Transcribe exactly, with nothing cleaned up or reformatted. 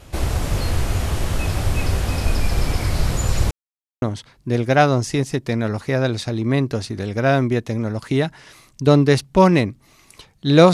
Del grado en Ciencia y Tecnología de los Alimentos y del grado en Biotecnología, donde exponen los